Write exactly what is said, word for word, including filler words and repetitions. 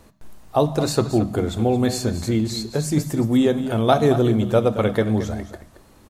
Altres sepulcres molt més senzills es distribuïen en l'àrea delimitada per aquest mosaic.